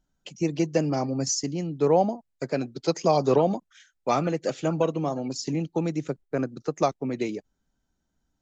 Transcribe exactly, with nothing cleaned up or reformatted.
كتير جدا مع ممثلين دراما فكانت بتطلع دراما، وعملت افلام برضو مع ممثلين كوميدي فكانت بتطلع كوميدية.